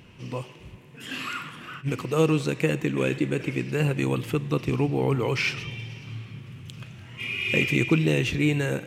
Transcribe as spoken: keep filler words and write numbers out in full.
الله. مقدار الزكاة الواجبة في الذهب والفضة ربع العشر، أي في كل عشرين